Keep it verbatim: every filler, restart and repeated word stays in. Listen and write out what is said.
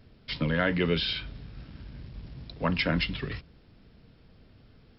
Personally, I give us one chance in three.